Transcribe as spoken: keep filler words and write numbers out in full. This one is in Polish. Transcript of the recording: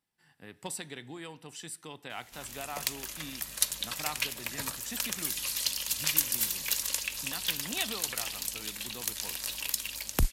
posegregują to wszystko, te akta z garażu i naprawdę będziemy tych wszystkich ludzi widzieć w więzieniu. Inaczej nie wyobrażam sobie odbudowy Polski.